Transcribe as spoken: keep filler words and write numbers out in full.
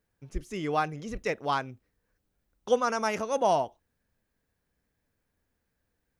สิบสี่วันถึงยี่สิบเจ็ดวันกรมอนามัยเขาก็บอก